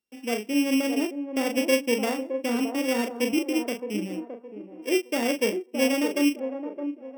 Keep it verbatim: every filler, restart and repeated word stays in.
Working woman है चाहे तो सुबह शाम और रात को भी पी सकती है। इस चाय को